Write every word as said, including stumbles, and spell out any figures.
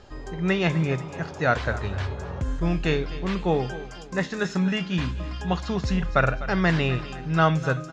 एक नई अहमियत इख्तियार कर गई, क्योंकि उनको नेशनल असम्बली की मखसूस सीट पर एम एन ए नामजद